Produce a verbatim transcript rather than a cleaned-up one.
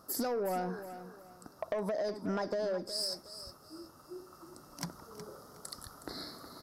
floor over at my dad's.